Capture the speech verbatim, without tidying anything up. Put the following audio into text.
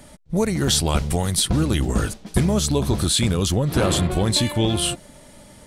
What are your slot points really worth? In most local casinos, one thousand points equals